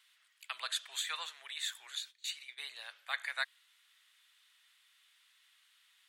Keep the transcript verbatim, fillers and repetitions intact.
Amb l'expulsió dels moriscos, Xirivella va quedar